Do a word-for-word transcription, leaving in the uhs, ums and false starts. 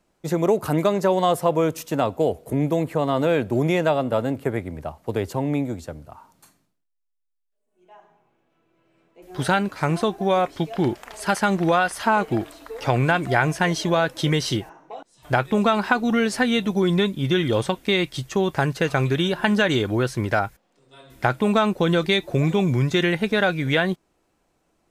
중심으로 관광자원화 사업을 추진하고 공동 현안을 논의해 나간다는 계획입니다. 보도에 정민규 기자입니다. 부산 강서구와 북부, 사상구와 사하구, 경남 양산시와 김해시, 낙동강 하구를 사이에 두고 있는 이들 여섯 개의 기초단체장들이 한자리에 모였습니다. 낙동강 권역의 공동 문제를 해결하기 위한